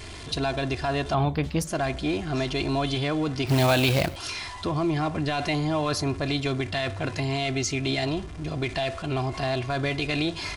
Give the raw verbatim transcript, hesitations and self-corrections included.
चलाकर दिखा देता हूँ कि किस तरह की हमें जो इमोजी है वो दिखने वाली है। तो हम यहाँ पर जाते हैं और सिंपली जो भी टाइप करते हैं ए बी सी डी, यानी जो भी टाइप करना होता है अल्फ़ाबेटिकली,